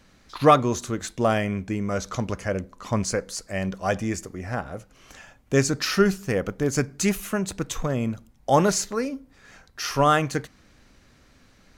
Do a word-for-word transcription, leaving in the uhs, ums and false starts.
struggles to explain the most complicated concepts and ideas that we have. There's a truth there, but there's a difference between honestly trying to